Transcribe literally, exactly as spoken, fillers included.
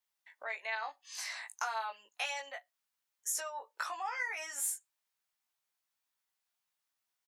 right now. Um, and so Komar is